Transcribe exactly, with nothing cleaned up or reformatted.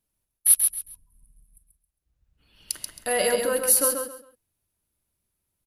É, eu tô aqui só.